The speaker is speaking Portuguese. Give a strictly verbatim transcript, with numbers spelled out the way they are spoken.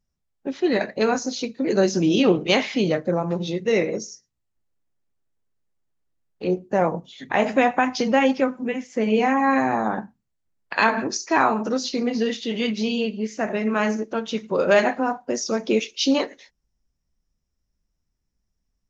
Minha filha, eu assisti em dois mil e um, minha filha, pelo amor de Deus. Então, aí foi a partir daí que eu comecei a, a buscar outros filmes do Estúdio Ghibli, saber mais. Então, tipo, eu era aquela pessoa que eu tinha.